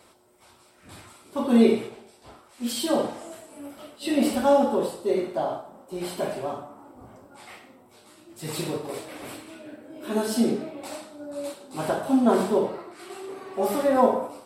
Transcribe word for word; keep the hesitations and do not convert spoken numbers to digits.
特に一生主に従おうとしていた弟子たちは絶望と悲しみ、また困難と恐れを